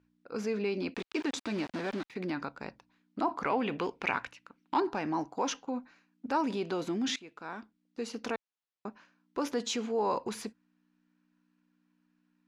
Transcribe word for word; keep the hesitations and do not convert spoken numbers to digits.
в заявлении, прикидывать, что нет, наверное, фигня какая-то. Но Кроули был практиком. Он поймал кошку, дал ей дозу мышьяка, то есть отравил, после чего усыпил,